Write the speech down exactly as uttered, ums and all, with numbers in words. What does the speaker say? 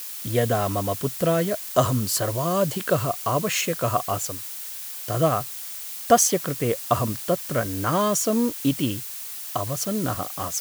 यदा मम पुत्राय अहं सर्वाधिकः आवश्यकः आसं तदा तस्य कृते अहं तत्र नासम् इति अवसन्नः आसम्।